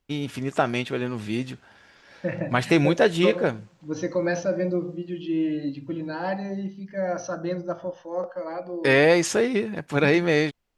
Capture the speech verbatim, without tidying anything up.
infinitamente olhando o vídeo. Mas tem muita dica. Você começa vendo vídeo de, de culinária e fica sabendo da fofoca lá do. É isso aí, é por aí mesmo.